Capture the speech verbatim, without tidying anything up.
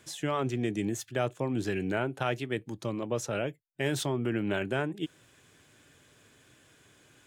Şu an dinlediğiniz platform üzerinden takip et butonuna basarak en son bölümlerden ilk